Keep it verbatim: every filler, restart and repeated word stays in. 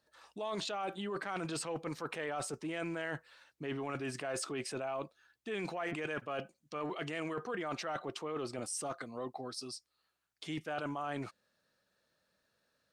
long shot, you were kind of just hoping for chaos at the end there. Maybe one of these guys squeaks it out. Didn't quite get it, but but again, we're pretty on track with Toyota's going to suck on road courses. Keep that in mind.